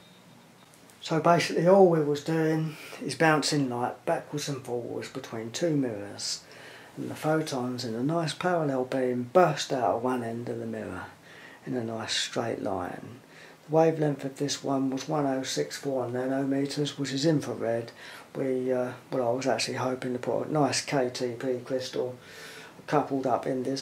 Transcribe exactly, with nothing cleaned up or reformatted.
So basically all we was doing is bouncing light backwards and forwards between two mirrors, and the photons in a nice parallel beam burst out of one end of the mirror in a nice straight line. The wavelength of this one was one oh six four nanometers, which is infrared. We, uh, well, I was actually hoping to put a nice K T P crystal coupled up in this